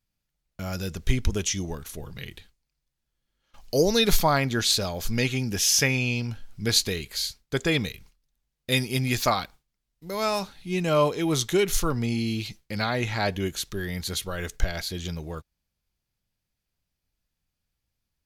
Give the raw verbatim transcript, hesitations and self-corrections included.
uh, that the people that you worked for made, only to find yourself making the same mistakes that they made. And and you thought, well, you know, it was good for me, and I had to experience this rite of passage in the work.